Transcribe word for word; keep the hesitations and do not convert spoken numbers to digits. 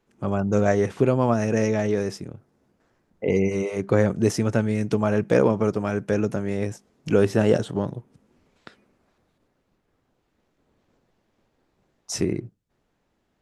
Mamando gallo, es pura mamadera de gallo, decimos. Eh, coge- decimos también tomar el pelo, bueno, pero tomar el pelo también es, lo dicen allá, supongo. Sí.